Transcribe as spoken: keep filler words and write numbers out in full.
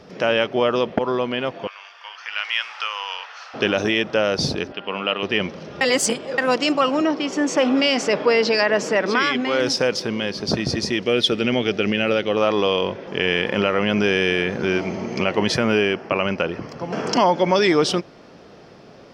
está de acuerdo por lo menos con un congelamiento de las dietas este, por un largo tiempo. Sí, largo tiempo, algunos dicen seis meses, puede llegar a ser más. Sí, puede meses. ser seis meses, sí, sí, sí, por eso tenemos que terminar de acordarlo eh, en la reunión de, de en la comisión de parlamentaria. ¿Cómo? No, como digo, es un